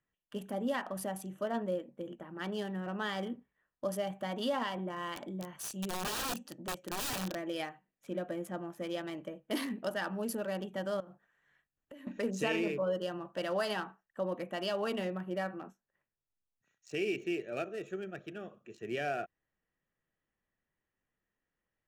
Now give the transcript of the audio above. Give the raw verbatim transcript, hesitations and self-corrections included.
que estaría, o sea, si fueran de- del tamaño normal, o sea, estaría la, la ciudad dest- destruida en realidad, si lo pensamos seriamente. O sea, muy surrealista todo, pensar que Sí, podríamos, pero bueno, como que estaría bueno imaginarnos. sí, sí. Aparte, yo me imagino que sería